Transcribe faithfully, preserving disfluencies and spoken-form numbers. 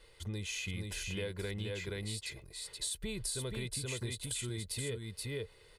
щит для ограниченности. Спит самокритично в суете